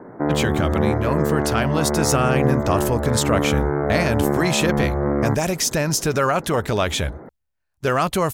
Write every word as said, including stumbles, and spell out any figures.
Furniture company known for timeless design and thoughtful construction and free shipping, and that extends to their outdoor collection. Their outdoor